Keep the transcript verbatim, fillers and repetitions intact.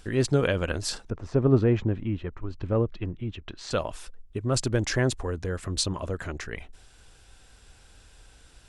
There is no evidence that the civilization of Egypt was developed in Egypt itself. It must have been transported there from some other country.